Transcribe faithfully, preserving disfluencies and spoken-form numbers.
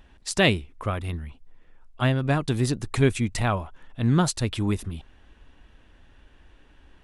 "Stay," cried Henry. "I am about to visit the Curfew Tower, and must take you with me."